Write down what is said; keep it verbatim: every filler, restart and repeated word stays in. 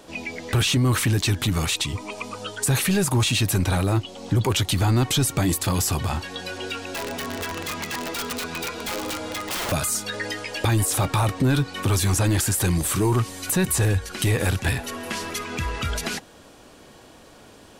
Prosimy o chwilę cierpliwości. Za chwilę zgłosi się centrala lub oczekiwana przez Państwa osoba. P A S. Państwa partner w rozwiązaniach systemów R U R C C G R P.